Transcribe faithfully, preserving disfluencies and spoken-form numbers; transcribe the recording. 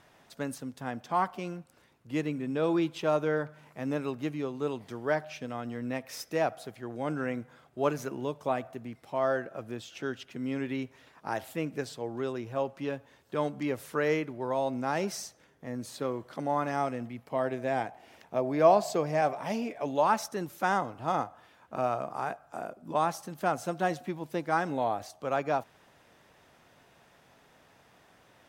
spend some time talking, getting to know each other, and then it'll give you a little direction on your next steps. If you're wondering, what does it look like to be part of this church community? I think this will really help you. Don't be afraid. We're all nice, and so come on out and be part of that. Uh, we also have I lost and found, huh? Uh, I, uh, lost and found. Sometimes people think I'm lost, but I got